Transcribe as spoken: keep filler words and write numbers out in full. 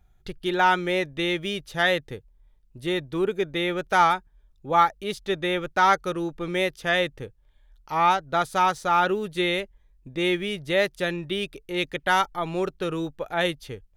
लाठकिलामे देवी छथि, जे दुर्ग देवता वा इष्ट देवताक रूपमे छथि आ दसाशारु जे देवी जयचण्डीक एकटा अमूर्त रूप अछि।